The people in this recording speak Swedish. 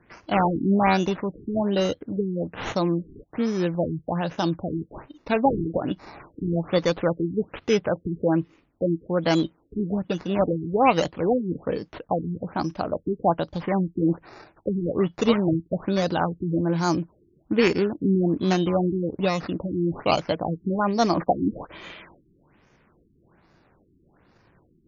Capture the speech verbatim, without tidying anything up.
Men det är fortfarande jag som styr vad det här samtalet tar vägen. För att jag tror att det är viktigt att patienten får den tryggheten till när jag vet vad jag vill få ut av det här samtalet. Det är klart att patienten ska ha utrymme att förmedla allt det hon eller han vill. Men, men det är ändå jag som tar ansvar för att allt landar någonstans.